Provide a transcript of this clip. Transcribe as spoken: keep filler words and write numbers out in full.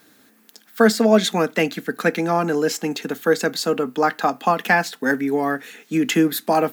First of all, I just want to thank you for clicking on and listening to the first episode of Blacktop Podcast, wherever you are, YouTube, Spotify,